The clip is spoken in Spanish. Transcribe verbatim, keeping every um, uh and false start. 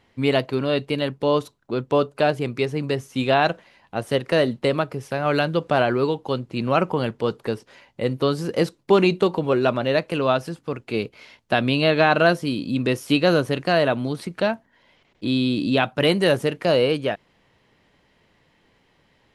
Mira que uno detiene el post, el podcast y empieza a investigar acerca del tema que están hablando para luego continuar con el podcast. Entonces es bonito como la manera que lo haces porque también agarras y investigas acerca de la música y, y aprendes acerca de ella.